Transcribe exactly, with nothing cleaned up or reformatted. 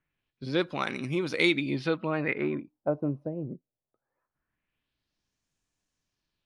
ziplining. He was eighty. He ziplined at eighty. That's insane.